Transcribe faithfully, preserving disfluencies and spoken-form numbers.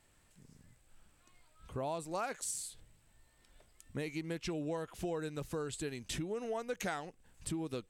Croslex making Mitchell work for it in the first inning. Two and one the count. Two of the